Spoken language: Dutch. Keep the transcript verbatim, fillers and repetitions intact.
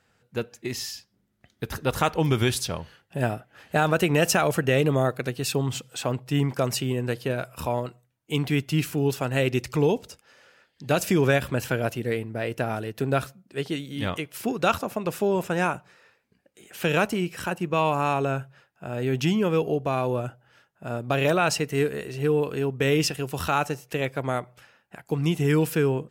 dat is... Het, dat gaat onbewust zo. Ja. ja, wat ik net zei over Denemarken... dat je soms zo'n team kan zien... en dat je gewoon intuïtief voelt van... hé, hey, dit klopt. Dat viel weg met Verratti erin bij Italië. Toen dacht, weet je, ja. ik voel, dacht al van tevoren van... ja, Verratti gaat die bal halen. Uh, Jorginho wil opbouwen. Uh, Barella zit heel, is heel, heel bezig, heel veel gaten te trekken... maar ja, komt niet heel veel